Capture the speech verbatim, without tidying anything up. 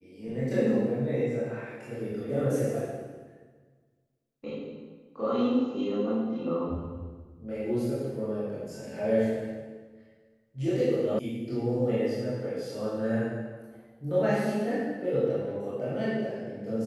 Y el hecho de comerme eso, ah, qué rico, ya me hacía falta. Sí, coincido contigo. Me gusta tu forma de pensar. A ver, yo te conozco y tú eres una persona no bajita, pero tampoco tan alta. Entonces,